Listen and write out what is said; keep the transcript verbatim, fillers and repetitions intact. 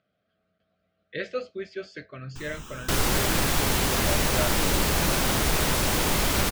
Estos juicios se conocieron con el nombre de juicios de Bagdad.